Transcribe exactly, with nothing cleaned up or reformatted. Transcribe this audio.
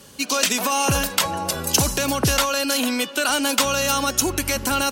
कोई दीवार है छोटे मोटे रोले नहीं मित्रा ने गोले आवा छूट के थाना